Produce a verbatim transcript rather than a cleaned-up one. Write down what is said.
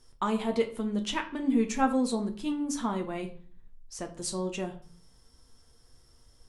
"I had it from the chapman who travels on the King's highway," said the soldier.